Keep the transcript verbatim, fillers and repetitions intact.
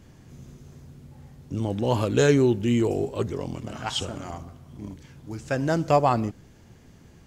إن الله لا يضيع أجر من أحسن. والفنان طبعا